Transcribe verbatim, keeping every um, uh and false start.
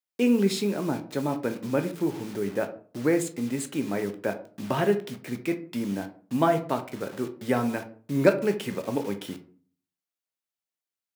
ꯏꯪ ꯂꯤꯁꯤꯡ ꯑꯃ ꯆꯃꯥꯄꯟ ꯃꯔꯤꯐꯨ ꯍꯨꯝꯗꯣꯏꯗ ꯋꯦꯁꯠ ꯏꯟꯗꯤꯖꯀꯤ ꯃꯥꯌꯣꯛꯇ ꯚꯥꯔꯠꯀꯤ ꯀ꯭ꯔꯤꯀꯦꯠ ꯇꯤꯝꯅ ꯃꯥꯏ ꯄꯥꯛꯈꯤꯕ ꯑꯗꯨ ꯌꯥꯝꯅ ꯉꯛꯅꯈꯤꯕ ꯑꯃ ꯑꯣꯏꯈꯤ꯫